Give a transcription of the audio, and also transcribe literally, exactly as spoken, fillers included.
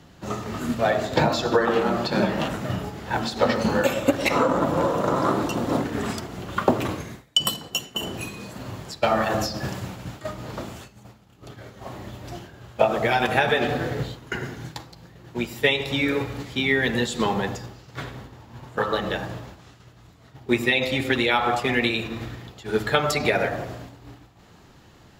Invite Pastor Brady up to have a special prayer. Let's bow our heads. Father God in heaven, we thank you here in this moment for Linda. We thank you for the opportunity to have come together